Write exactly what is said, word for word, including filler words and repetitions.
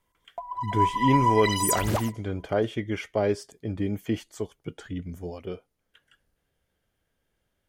Durch ihn wurden die anliegenden Teiche gespeist, in denen Fischzucht betrieben wurde.